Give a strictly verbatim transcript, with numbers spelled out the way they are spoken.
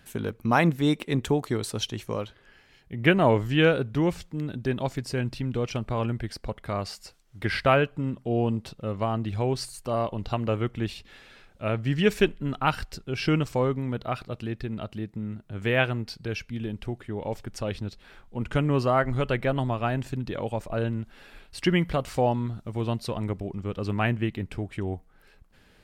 Philipp. Mein Weg in Tokio ist das Stichwort. Genau, wir durften den offiziellen Team Deutschland Paralympics Podcast gestalten und äh, waren die Hosts da und haben da wirklich, äh, wie wir finden, acht äh, schöne Folgen mit acht Athletinnen und Athleten während der Spiele in Tokio aufgezeichnet und können nur sagen, hört da gerne noch mal rein, findet ihr auch auf allen Streaming-Plattformen, wo sonst so angeboten wird. Also Mein Weg in Tokio.